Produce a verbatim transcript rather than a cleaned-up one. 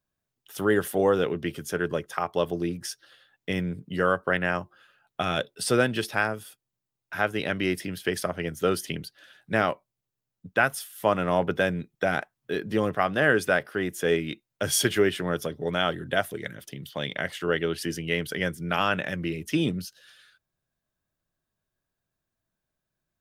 three or four that would be considered like top level leagues in Europe right now. Uh, so then just have have the N B A teams face off against those teams. Now, that's fun and all, but then that the only problem there is that creates a a situation where it's like, well, now you're definitely going to have teams playing extra regular season games against non-N B A teams.